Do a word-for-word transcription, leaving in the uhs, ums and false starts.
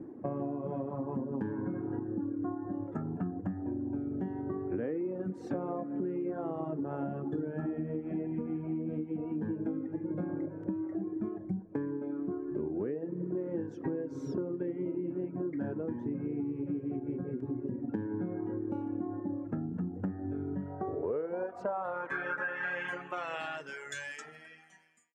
Playing softly on my brain, the wind is whistling a melody. Words are driven by the rain.